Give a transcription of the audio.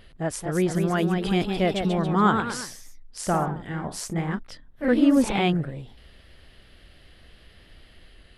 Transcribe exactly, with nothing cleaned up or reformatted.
That's the reason why you can't catch more mice, Solomon Owl snapped, for he was angry.